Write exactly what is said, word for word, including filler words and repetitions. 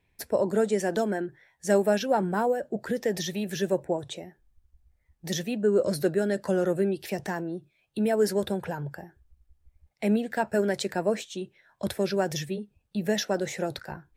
Po ogrodzie za domem zauważyła małe, ukryte drzwi w żywopłocie. Drzwi były ozdobione kolorowymi kwiatami i miały złotą klamkę. Emilka, pełna ciekawości, otworzyła drzwi i weszła do środka,